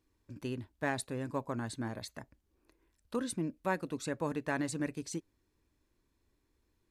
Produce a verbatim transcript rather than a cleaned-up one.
päästöjen kokonaismäärästä. Turismin vaikutuksia pohditaan esimerkiksi